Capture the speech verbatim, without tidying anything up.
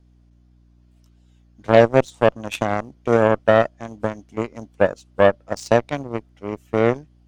Drivers for Nissan, Toyota, and Bentley impressed, but a second victory failed